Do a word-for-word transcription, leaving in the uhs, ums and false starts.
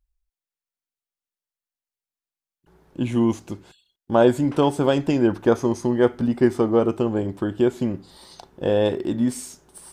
Justo. Mas então você vai entender porque a Samsung aplica isso agora também. Porque assim, é, eles